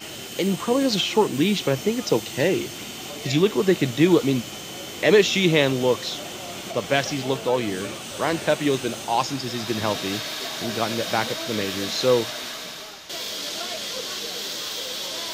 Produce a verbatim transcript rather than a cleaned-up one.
And he probably has a short leash, but I think it's okay. Because you look at what they can do. I mean, Emmett Sheehan looks the best he's looked all year. Ryan Pepio has been awesome since he's been healthy and gotten back up to the majors. So